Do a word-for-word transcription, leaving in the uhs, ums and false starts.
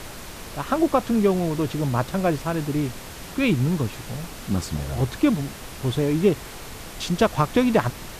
한국 같은 경우도 지금 마찬가지 사례들이 꽤 있는 것이고. 맞습니다. 어떻게 보세요? 이게 진짜 과학적이지 않,